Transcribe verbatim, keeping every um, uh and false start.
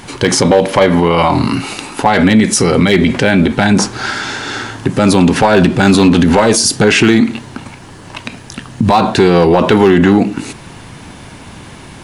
Takes about five um, five minutes, uh, maybe ten, depends. Depends on the file, depends on the device especially. But uh, whatever you do,